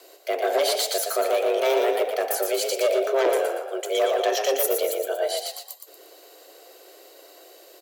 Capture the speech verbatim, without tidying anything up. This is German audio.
Der Bericht des Kollegen Lehne gibt dazu wichtige Impulse und wir unterstützen diesen Bericht.